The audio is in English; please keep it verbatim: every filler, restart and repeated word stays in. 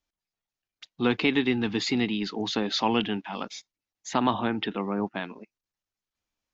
Located in the vicinity is also Solliden Palace, summer home to the royal family.